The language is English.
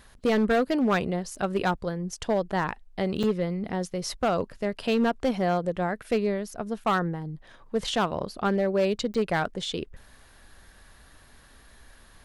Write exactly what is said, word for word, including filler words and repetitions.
The unbroken whiteness of the uplands told that, and even as they spoke, there came up the hill the dark figures of the farm men with shovels on their way to dig out the sheep.